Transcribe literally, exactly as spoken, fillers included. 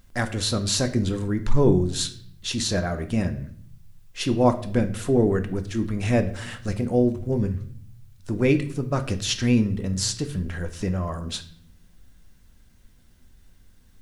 After some seconds of repose, she set out again. She walked bent forward with drooping head, like an old woman. The weight of the bucket strained and stiffened her thin arms.